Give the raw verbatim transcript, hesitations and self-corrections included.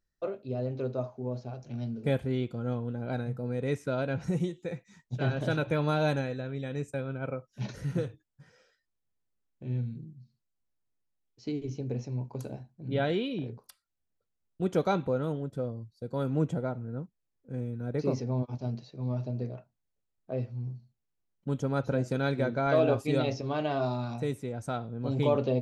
y adentro toda jugosa, tremendo. Qué rico, ¿no? Una gana de comer eso, ahora me diste. Ya, ya no tengo más ganas de la milanesa con arroz. Em, sí, siempre hacemos cosas Y en ahí, Areco. mucho campo, ¿no? Mucho, se come mucha carne, ¿no? En Sí, Areco. se come bastante, se come bastante carne. Ahí es, mm, Mucho más o sea, tradicional que y acá en todos la los fines de ciudad. semana Sí, sí, asado, me un imagino. corte